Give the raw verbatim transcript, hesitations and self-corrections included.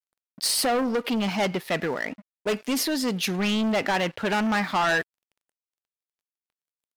so looking ahead to February. Like, this was a dream that God had put on my heart